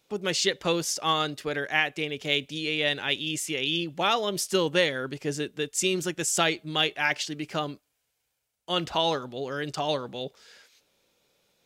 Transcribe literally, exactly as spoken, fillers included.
with my shit posts on Twitter at Danny K, D A N I E C A E, while I'm still there, because it, it seems like the site might actually become intolerable or intolerable.